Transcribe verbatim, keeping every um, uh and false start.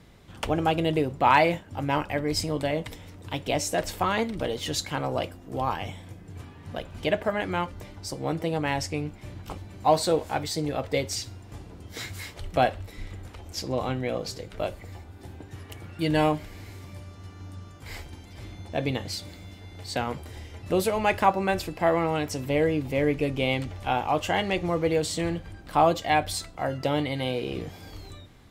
What am I going to do? Buy a mount every single day? I guess that's fine, but it's just kind of like, why? Like, get a permanent mount. It's the one thing I'm asking. Um, also, obviously, new updates. But it's a little unrealistic. But, you know, that'd be nice. So, those are all my compliments for Pyro one oh one. It's a very, very good game. Uh, I'll try and make more videos soon. College apps are done in a